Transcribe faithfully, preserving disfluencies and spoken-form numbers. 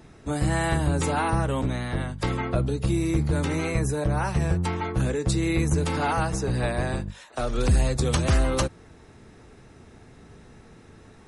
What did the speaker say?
है हजारों में अब की कमी जरा है, हर चीज खास है अब है जो है।